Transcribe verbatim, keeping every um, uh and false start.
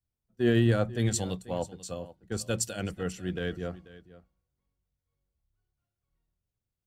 The uh, thing is on the twelfth itself, because that's the anniversary date, yeah.